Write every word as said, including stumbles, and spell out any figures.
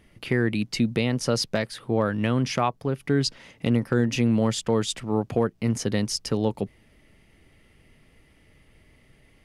security to ban suspects who are known shoplifters and encouraging more stores to report incidents to local